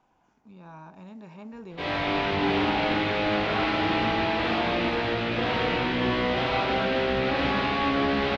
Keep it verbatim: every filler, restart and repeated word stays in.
Yeah, and then the handle they will